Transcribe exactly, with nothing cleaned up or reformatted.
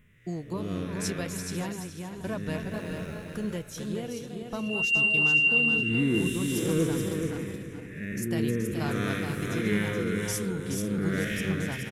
Уго, Себастьян, Роберто, кондотьеры, помощники Монтони, Удольском замке. Старик Карла, Екатерина, слуги в Удольском замке.